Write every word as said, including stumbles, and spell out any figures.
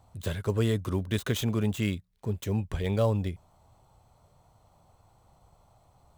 జరగబోయే group discussion గురించి కొంచెం భయంగా ఉంది.